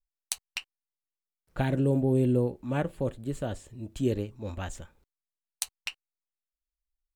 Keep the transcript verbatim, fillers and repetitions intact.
Kar lombo welo mar Fort Jesus nitiere Mombasa.